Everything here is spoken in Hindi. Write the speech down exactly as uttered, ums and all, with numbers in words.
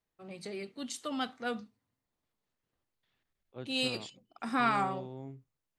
होनी चाहिए कुछ तो मतलब अच्छा। कि। तो हाँ।